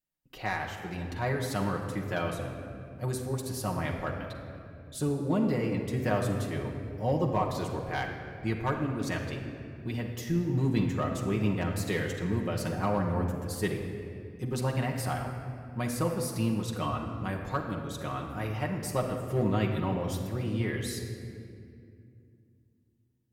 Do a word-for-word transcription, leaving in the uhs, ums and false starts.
cash for the entire summer of two thousand. I was forced to sell my apartment. So one day in two thousand two, all the boxes were packed. The apartment was empty. We had two moving trucks waiting downstairs to move us an hour north of the city. It was like an exile. My self-esteem was gone. My apartment was gone. I hadn't slept a full night in almost three years.